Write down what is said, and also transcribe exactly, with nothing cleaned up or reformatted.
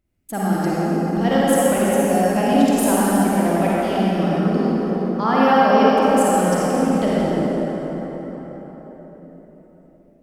ಸಮಾಜವು ಭರವಸೆಪಡಿಸಿದ ಕನಿಷ್ಠ ಸಾಮರ್ಥ್ಯಗಳ ಪಟ್ಟಿಯನ್ನು ಮಾಡುವುದು ಆಯಾ ವೈಯಕ್ತಿಕ ಸಮಾಜಕ್ಕೆ ಬಿಟ್ಟದ್ದು.